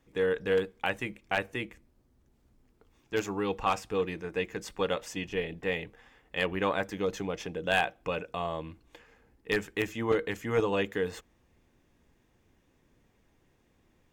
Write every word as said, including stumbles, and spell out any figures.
They're, they're, I think I think there's a real possibility that they could split up C J and Dame, and we don't have to go too much into that. But um, if if you were if you were the Lakers,